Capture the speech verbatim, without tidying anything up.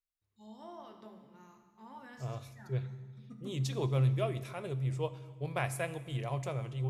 哦，懂了。哦，原来是啊，这样。对，你以这个为标准，你不要以他那个比，说我买三个币，然后赚百分之一，我